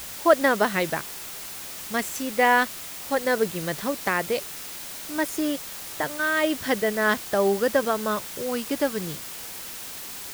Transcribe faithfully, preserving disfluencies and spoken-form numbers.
ꯍꯣꯠꯅꯕ ꯍꯥꯏꯕ? ꯃꯁꯤꯗ ꯍꯣꯠꯅꯕꯒꯤ ꯃꯊꯧ ꯇꯥꯗꯦ꯫ ꯃꯁꯤ ꯇꯉꯥꯏꯐꯗꯅ ꯇꯧꯒꯗꯕ ꯑꯃ ꯑꯣꯏꯒꯗꯕꯅꯤ꯫